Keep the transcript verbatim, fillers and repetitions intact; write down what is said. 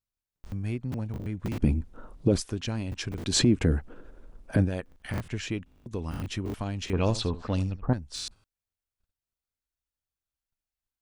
The maiden went away weeping, lest the giant should have deceived her, and that after she had killed the lion she would find she had also slain the prince.